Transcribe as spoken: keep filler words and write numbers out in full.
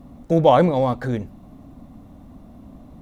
กูบอกให้มึงเอามาคืน